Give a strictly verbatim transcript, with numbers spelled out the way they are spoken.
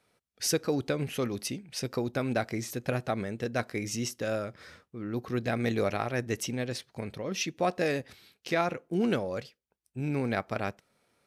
să căutăm soluții, să căutăm dacă există tratamente, dacă există lucruri de ameliorare, de ținere sub control și poate chiar uneori, nu neapărat